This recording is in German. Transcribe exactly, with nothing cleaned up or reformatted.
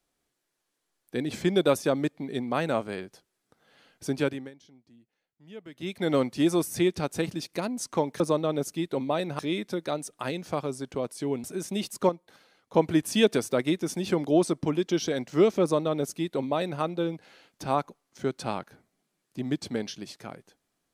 Denn ich finde das ja mitten in meiner Welt. Es sind ja die Menschen, die mir begegnen und Jesus zählt tatsächlich ganz konkret, sondern es geht um meine konkrete, ganz einfache Situation. Es ist nichts Kompliziertes, da geht es nicht um große politische Entwürfe, sondern es geht um mein Handeln Tag für Tag, die Mitmenschlichkeit.